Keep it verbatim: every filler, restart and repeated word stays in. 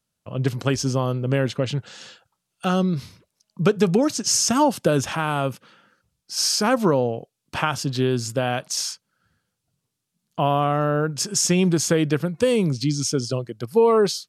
on different places on the marriage question. Um, but divorce itself does have several passages that are seem to say different things. Jesus says, don't get divorced.